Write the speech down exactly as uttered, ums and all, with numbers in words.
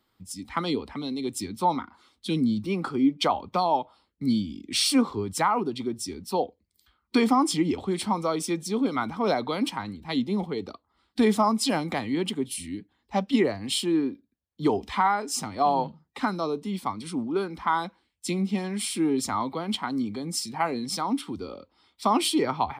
他们有他们的那个节奏嘛，就你一定可以找到你适合加入的这个节奏。对方其实也会创造一些机会嘛，他会来观察你，他一定会的。对方既然敢约这个局，他必然是有他想要看到的地方、嗯、就是无论他今天是想要观察你跟其他人相处的方式也好，